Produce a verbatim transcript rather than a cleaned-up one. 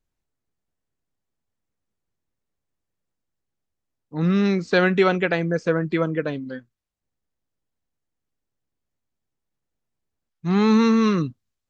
हम्म seventy one के time में, seventy one के टाइम में। हम्म हम्म, हम्म।